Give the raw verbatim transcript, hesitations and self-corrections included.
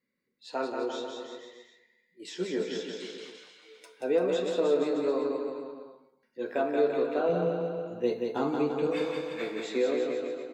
salvos y suyos. Habíamos estado viendo el cambio total de ámbito, de visión,